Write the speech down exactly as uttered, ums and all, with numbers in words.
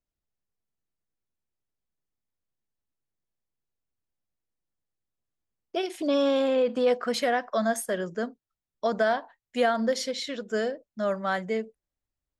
Defne diye koşarak ona sarıldım. O da bir anda şaşırdı. Normalde